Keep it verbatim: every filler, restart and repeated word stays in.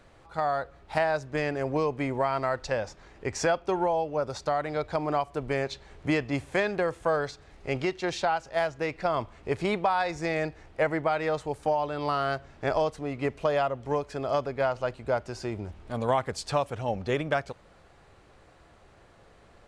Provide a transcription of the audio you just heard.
Card has been and will be Ron Artest. Accept the role, whether starting or coming off the bench. Be a defender first and get your shots as they come. If he buys in, everybody else will fall in line, and ultimately you get play out of Brooks and the other guys like you got this evening. And the Rockets tough at home, dating back to